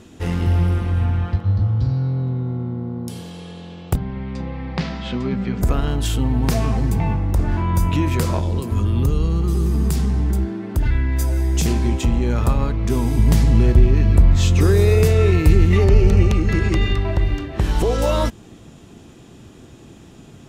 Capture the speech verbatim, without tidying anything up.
So if you find someone who gives you all of her love, take it to your heart, don't let it stray. For one